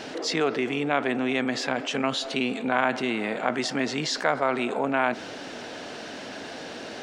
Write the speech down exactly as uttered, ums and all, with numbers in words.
Si od vína venujeme sa čnosti nádeje, aby sme získavali o nádej